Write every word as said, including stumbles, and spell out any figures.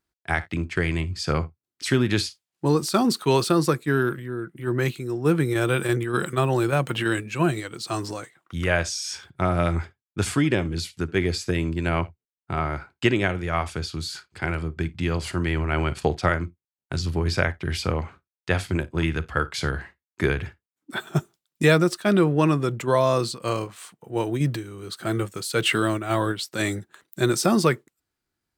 acting training. So it's really just. Well, it sounds cool. It sounds like you're you're you're making a living at it, and you're not only that, but you're enjoying it. It sounds like. Yes, uh, the freedom is the biggest thing. You know, uh, getting out of the office was kind of a big deal for me when I went full time as a voice actor. So definitely the perks are good. Yeah, that's kind of one of the draws of what we do is kind of the set your own hours thing, and it sounds like